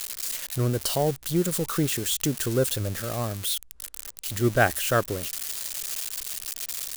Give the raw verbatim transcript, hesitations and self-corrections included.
and when the tall, beautiful creature stooped to lift him in her arms, he drew back sharply.